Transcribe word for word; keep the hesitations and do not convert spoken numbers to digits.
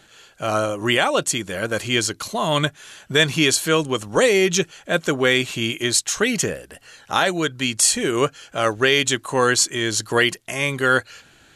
uh, reality there, that he is a clone, then he is filled with rage at the way he is treated. I would be too. Uh, rage, of course, is great anger.